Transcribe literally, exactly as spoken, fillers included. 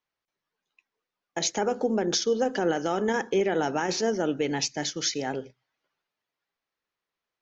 Estava convençuda que la dona era la base del benestar social.